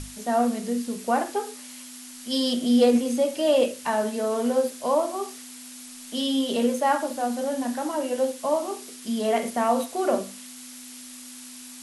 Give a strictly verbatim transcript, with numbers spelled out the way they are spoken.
estaba durmiendo en su cuarto y, y él dice que abrió los ojos y él estaba acostado solo en la cama, abrió los ojos y era, estaba oscuro.